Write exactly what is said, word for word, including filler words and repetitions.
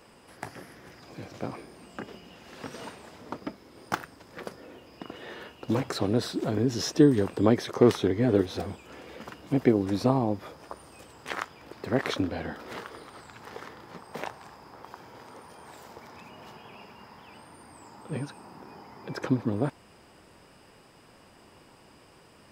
About. The mics on this, I mean, this is stereo, but the mics are closer together, so I might be able to resolve direction better. I think it's, it's coming from the left.